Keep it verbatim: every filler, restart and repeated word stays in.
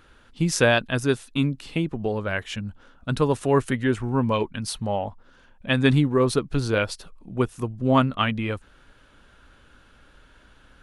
He sat as if incapable of action until the four figures were remote and small, and then he rose up possessed with the one idea.